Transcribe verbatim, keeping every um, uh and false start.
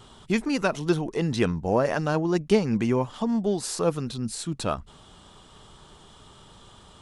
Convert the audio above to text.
Give me that little Indian boy, and I will again be your humble servant and suitor.